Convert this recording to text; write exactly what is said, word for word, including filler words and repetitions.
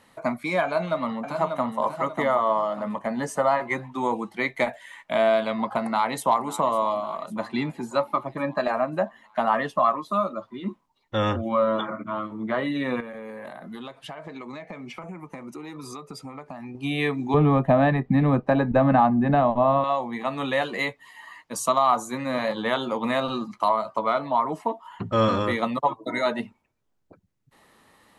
كان في اعلان لما المنتخب كان في افريقيا، لما كان لسه بقى جده وابو تريكه، آه لما كان عريس وعروسه داخلين في الزفه. فاكر انت الاعلان ده؟ كان عريس وعروسه داخلين اه. و- وجاي، آه، بيقول لك مش عارف الاغنيه، كان مش فاكر كانت بتقول ايه بالظبط، بس بيقول لك هنجيب جول وكمان اتنين والتالت ده من عندنا، اه وبيغنوا اللي هي الايه، الصلاة على الزين، اللي هي الأغنية الطبيعية المعروفة. اه اه. بيغنوها بالطريقة دي.